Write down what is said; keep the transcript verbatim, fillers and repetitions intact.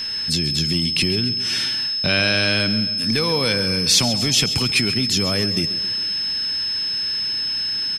du, du véhicule. Euh, là, euh, si on veut se procurer du A L D